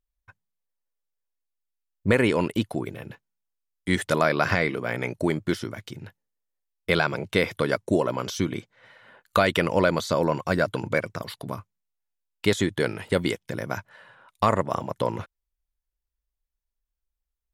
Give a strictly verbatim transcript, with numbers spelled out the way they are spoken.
Meri on ikuinen, yhtä lailla häilyväinen kuin pysyväkin. Elämän kehto ja kuoleman syli, kaiken olemassaolon ajaton vertauskuva. Kesytön ja viettelevä, arvaamaton